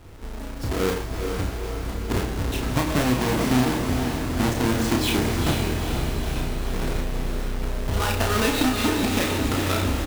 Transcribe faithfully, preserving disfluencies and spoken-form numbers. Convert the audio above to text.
Like a relationship.